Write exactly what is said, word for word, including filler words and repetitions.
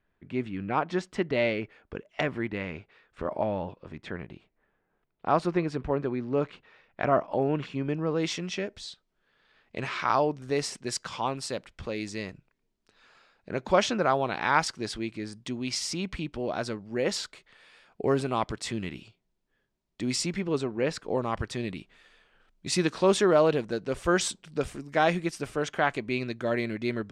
forgive you, not just today, but every day for all of eternity. I also think it's important that we look at our own human relationships and how this, this concept plays in. And a question that I want to ask this week is, do we see people as a risk or as an opportunity? Do we see people as a risk or an opportunity? You see, the closer relative, the, the first, the, the guy who gets the first crack at being the guardian redeemer,